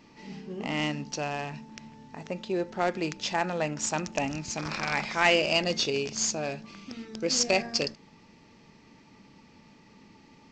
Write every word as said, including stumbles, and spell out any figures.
mm-hmm. and uh, I think you were probably channeling something, some high, higher energy, so respect yeah. it.